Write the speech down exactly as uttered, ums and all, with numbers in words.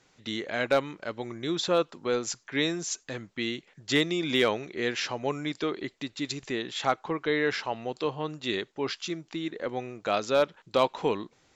D Adam এবং new south Wales Greens MP jenny Leong এর সমন্বিত একটি চিঠিতে স্বাক্ষরকারীরা সম্মত হন যে পশ্চিম তীর এবং গাজার দখল